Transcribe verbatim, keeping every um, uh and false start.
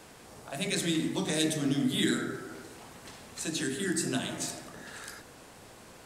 I think as we look ahead to a new year, since you're here tonight,